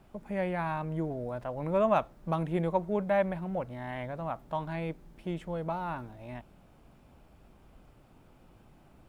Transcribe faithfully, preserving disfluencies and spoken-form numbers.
ก็พยายามอยู่แต่มันก็ต้องแบบบางทีนิวก็พูดได้ไม่ทั้งหมดไงก็ต้องแบบต้องให้พี่ช่วยบ้างอะไรเงี้ย